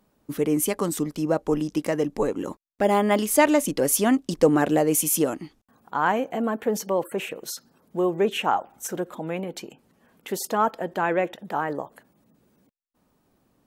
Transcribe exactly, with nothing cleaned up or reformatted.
Conferencia Consultiva Política del Pueblo, para analizar la situación y tomar la decisión. I and my principal officials will reach out to the community to start a direct dialogue.